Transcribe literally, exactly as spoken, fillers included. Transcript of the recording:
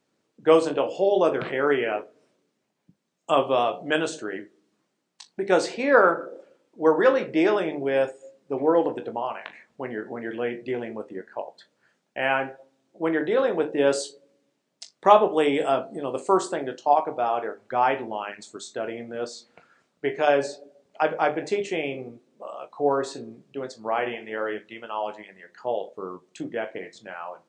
goes into a whole other area of uh, ministry, because here we're really dealing with the world of the demonic when you're, when you're dealing with the occult. And when you're dealing with this, probably uh, you know, the first thing to talk about are guidelines for studying this, because I've, I've been teaching a course and doing some writing in the area of demonology and the occult for two decades now. And